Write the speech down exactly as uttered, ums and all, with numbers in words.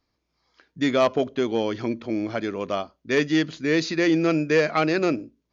네가 복되고 형통하리로다. 내 집 내 실에 있는 내 아내는